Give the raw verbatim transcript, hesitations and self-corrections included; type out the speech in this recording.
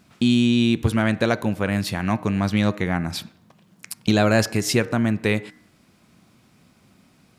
Y pues me aventé a la conferencia, ¿no? Con más miedo que ganas. Y la verdad es que ciertamente